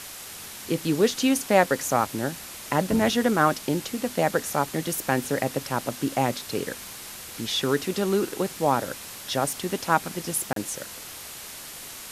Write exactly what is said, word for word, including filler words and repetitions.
If you wish to use fabric softener, add the measured amount into the fabric softener dispenser at the top of the agitator. Be sure to dilute with water just to the top of the dispenser.